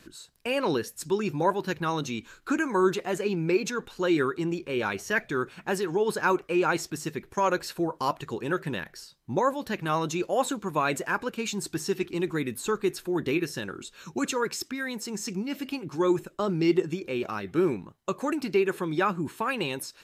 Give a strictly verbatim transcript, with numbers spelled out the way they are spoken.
Analysts believe Marvell Technology could emerge as a major player in the A I sector as it rolls out A I-specific products for optical interconnects. Marvell Technology also provides application-specific integrated circuits for data centers, which are experiencing significant growth amid the A I boom. According to data from Yahoo Finance,